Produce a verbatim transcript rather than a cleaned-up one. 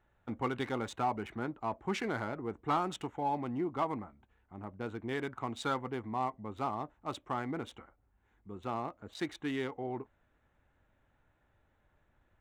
and political establishment are pushing ahead with plans to form a new government and have designated Conservative Mark Bazin as Prime Minister. Bazin, a sixty-year-old